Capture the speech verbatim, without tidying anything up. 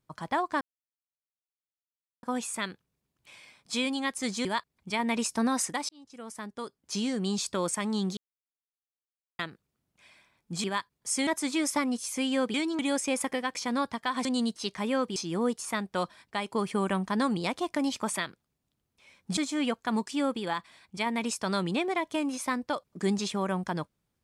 片岡浩一さん。じゅうにがつじゅうににちは、ジャーナリストの須田慎一郎さんと自由民主党参議院議員さん。じゅうは、数月じゅうさんにち水曜日、じゅうに無料政策学者の高橋じゅうににち火曜日、石陽一さんと外交評論家の三宅邦彦さん。じゅうよっか木曜日は、ジャーナリストの峯村健二さんと軍事評論家の